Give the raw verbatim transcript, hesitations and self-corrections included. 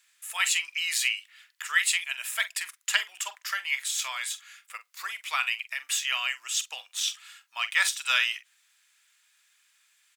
Fighting Easy, creating an effective tabletop training exercise for pre-planning M C I response. My guest today